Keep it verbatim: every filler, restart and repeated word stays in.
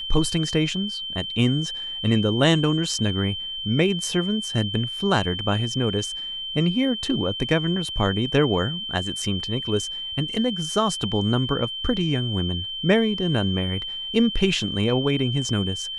posting stations, at inns, and in the landowner's snuggery, maidservants had been flattered by his notice, and here, too, at the governor's party, there were, as it seemed to Nicholas, an inexhaustible number of pretty young women, married and unmarried, impatiently awaiting his notice.